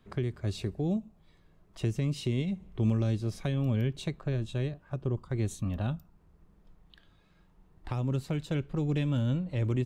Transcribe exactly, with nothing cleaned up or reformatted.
클릭하시고 재생 시 노멀라이저 사용을 체크하지 하도록 하겠습니다. 다음으로 설치할 프로그램은 에브리